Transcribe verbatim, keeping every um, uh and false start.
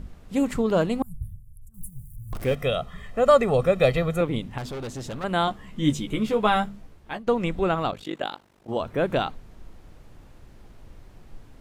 又出了另外我哥哥。那到底我哥哥这部作品他说的是什么呢？一起听书吧。安东尼布朗老师的《我哥哥》。